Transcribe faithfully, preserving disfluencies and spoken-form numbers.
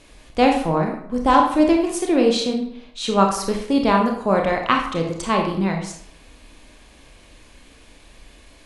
Therefore, without further consideration, she walked swiftly down the corridor after the tidy nurse.